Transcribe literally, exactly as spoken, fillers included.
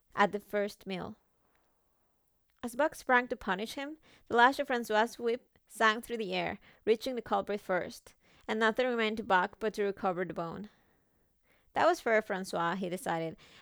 at the first meal. As Buck sprang to punish him, the lash of Francois' whip sang through the air, reaching the culprit first, and nothing remained to Buck but to recover the bone. That was fair, Francois, he decided,